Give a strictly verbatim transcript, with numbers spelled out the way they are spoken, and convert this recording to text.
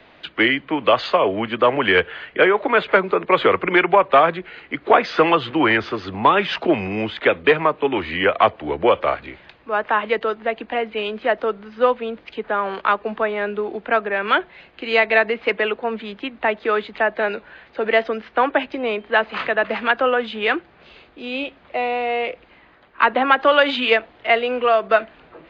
respeito da saúde da mulher. E aí eu começo perguntando para a senhora, primeiro, boa tarde, e quais são as doenças mais comuns que a dermatologia atua? Boa tarde. Boa tarde a todos aqui presentes e a todos os ouvintes que estão acompanhando o programa. Queria agradecer pelo convite de estar aqui hoje tratando sobre assuntos tão pertinentes acerca da dermatologia. E é, a dermatologia, ela engloba